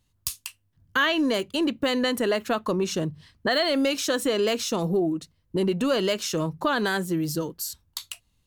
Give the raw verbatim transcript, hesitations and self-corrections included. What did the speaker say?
I N E C, Independent Electoral Commission, na dem dey make sure say election hold, dem dey do election, come announce the results.